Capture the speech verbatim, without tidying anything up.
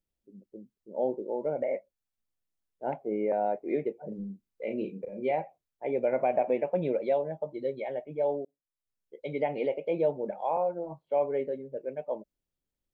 từng, từng, từng ô từng ô rất là đẹp. Đó thì uh, chủ yếu chụp hình trải nghiệm cảm giác. Bây giờ và đặc biệt nó có nhiều loại dâu, nó không chỉ đơn giản là cái dâu em chỉ đang nghĩ là cái trái dâu màu đỏ đúng không? Strawberry thôi, nhưng thực ra nó còn